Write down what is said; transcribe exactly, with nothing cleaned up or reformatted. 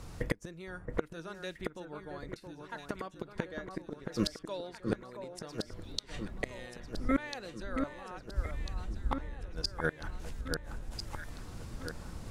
It's in here, but if there's undead people, we're going to hack them up with pickaxes, we'll get some skulls, because I know we need some. And man, is there a lot of iron in this area.